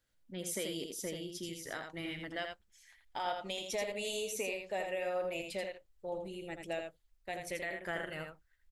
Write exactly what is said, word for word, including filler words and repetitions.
नहीं, सही सही चीज आपने, मतलब आप नेचर भी सेव कर रहे हो, नेचर को भी मतलब कंसिडर कर रहे हो।